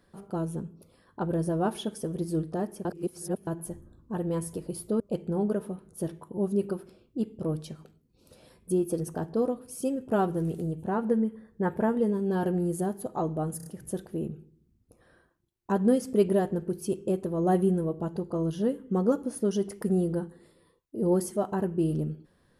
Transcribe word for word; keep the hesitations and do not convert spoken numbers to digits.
Кавказа, образовавшихся в результате армянских историй, этнографов, церковников и прочих, деятельность которых всеми правдами и неправдами направлена на армянизацию албанских церквей. Одной из преград на пути этого лавинного потока лжи могла послужить книга Иосифа Арбели